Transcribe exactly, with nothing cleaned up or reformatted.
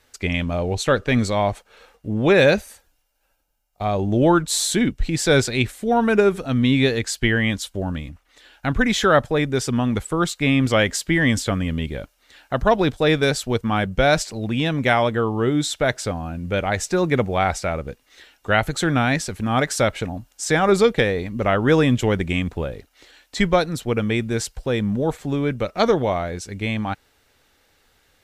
game. Uh, we'll start things off with uh, Lord Soup. He says, a formative Amiga experience for me. I'm pretty sure I played this among the first games I experienced on the Amiga. I probably play this with my best Liam Gallagher Rose specs on, but I still get a blast out of it. Graphics are nice, if not exceptional. Sound is okay, but I really enjoy the gameplay. Two buttons would have made this play more fluid, but otherwise, a game I